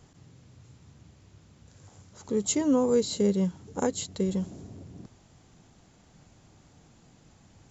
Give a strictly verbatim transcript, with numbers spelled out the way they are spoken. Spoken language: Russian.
включи новые серии а четыре